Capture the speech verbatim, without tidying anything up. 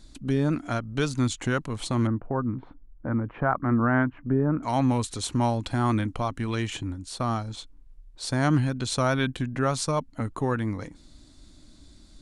being a business trip of some importance, and the Chapman Ranch being almost a small town in population and size, Sam had decided to dress up accordingly.